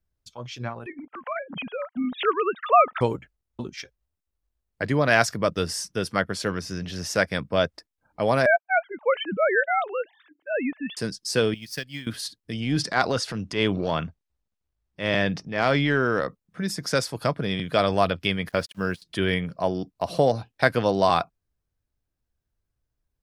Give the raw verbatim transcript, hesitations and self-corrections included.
functionality code solution. I do want to ask about those those microservices in just a second, but I want to ask a question about your Atlas uh, usage. So, so you said you used Atlas from day one, and now you're a pretty successful company. You've got a lot of gaming customers doing a, a whole heck of a lot.